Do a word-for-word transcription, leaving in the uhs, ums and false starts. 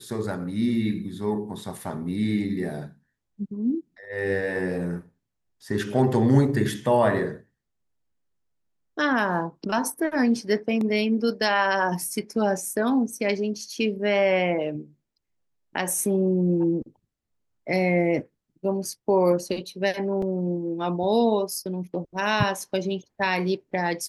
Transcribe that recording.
seus amigos ou com sua família? Uhum. É, Vocês contam muita história? Ah, bastante, dependendo da situação, se a gente tiver, assim, é, vamos supor, se eu estiver num almoço, num churrasco, a gente tá ali para